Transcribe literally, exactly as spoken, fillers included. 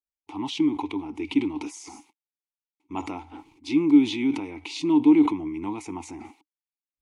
楽しむことができるのです。また、神宮寺勇太や騎士の努力も見逃せません。